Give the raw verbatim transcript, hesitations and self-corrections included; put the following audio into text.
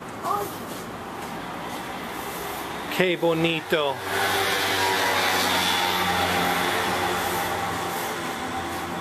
Que bonito.